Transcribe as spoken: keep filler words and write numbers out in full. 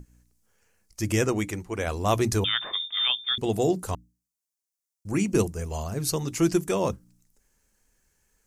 Together we can put our love into people of all kinds, rebuild their lives on the truth of God.